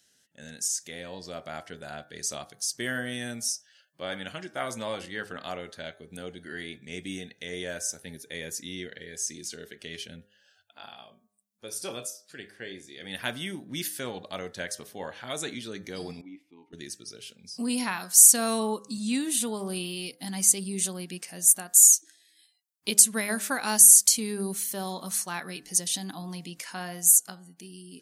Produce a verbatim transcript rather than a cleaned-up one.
And then it scales up after that based off experience. But I mean, one hundred thousand dollars a year for an auto tech with no degree, maybe an A S, I think it's A S E or A S C certification. Um, but still, that's pretty crazy. I mean, have you, we filled auto techs before. How does that usually go when we fill for these positions? We have. So usually, and I say usually because that's, it's rare for us to fill a flat rate position only because of the